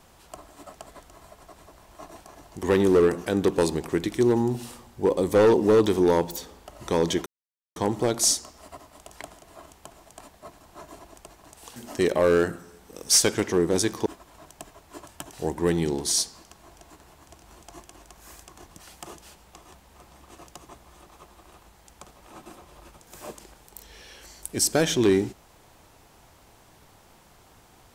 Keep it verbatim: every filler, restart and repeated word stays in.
granular endoplasmic reticulum, a well, well developed Golgi complex. They are secretory vesicles or granules. Especially